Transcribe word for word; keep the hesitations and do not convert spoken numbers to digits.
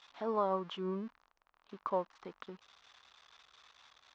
"Hello, June," he called thickly.